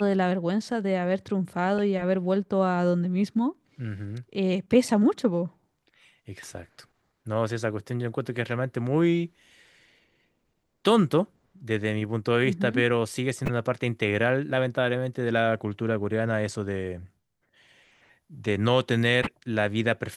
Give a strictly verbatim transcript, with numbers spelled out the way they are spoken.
de la vergüenza de haber triunfado y haber vuelto a donde mismo, Ujú. eh, pesa mucho, po. Exacto. No, si esa cuestión yo encuentro que es realmente muy tonto desde mi punto de vista, Ujú. pero sigue siendo una parte integral, lamentablemente, de la cultura coreana, eso de, de no tener la vida perfecta